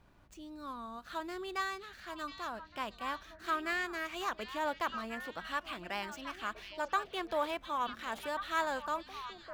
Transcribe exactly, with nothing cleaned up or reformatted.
จริงเหรอคราวหน้าไม่ได้นะคะน้องเก่าไก่แก้วคราวหน้านะถ้าอยากไปเที่ยวแล้วกลับมายังสุขภาพแข็งแรงใช่ไหมคะเราต้องเตรียมตัวให้พร้อมค่ะเสื้อผ้าเราต้อง